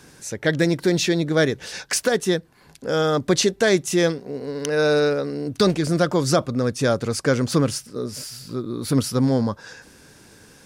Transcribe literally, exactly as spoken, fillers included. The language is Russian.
когда никто ничего не говорит. Кстати, э, почитайте э, тонких знатоков западного театра, скажем, Сомерс, Сомерсета Мома.